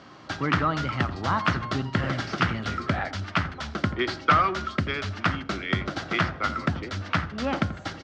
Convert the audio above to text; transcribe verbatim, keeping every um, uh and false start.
We're going to have lots of good times together. ¿Está usted libre esta noche? Yes.